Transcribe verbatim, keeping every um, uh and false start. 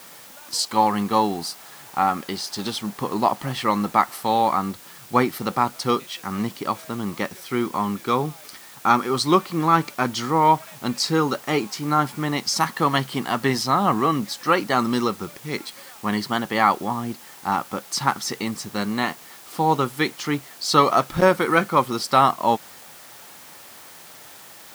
scoring goals um, is to just put a lot of pressure on the back four and wait for the bad touch and nick it off them and get through on goal. Um, it was looking like a draw until the eighty-ninth minute, Sacco making a bizarre run straight down the middle of the pitch when he's meant to be out wide, uh, but taps it into the net for the victory. So a perfect record for the start of